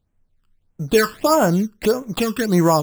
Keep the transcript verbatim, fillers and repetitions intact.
They're fun. Don't, don't get me wrong.